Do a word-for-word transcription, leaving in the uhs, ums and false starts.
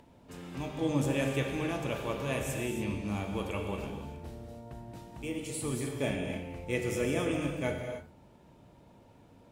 Но полной зарядки аккумулятора хватает в среднем на год работы. Перечислил зеркальные. Это заявлено как